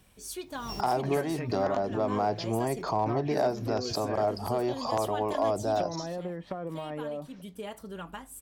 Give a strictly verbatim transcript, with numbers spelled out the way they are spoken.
الگوریتم دارد و مجموعه کاملی از دستاوردهای خارق‌العاده است.